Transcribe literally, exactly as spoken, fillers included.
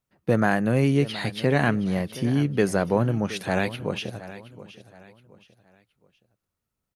به معنای یک هکر امنیتی به زبان مشترک باشد.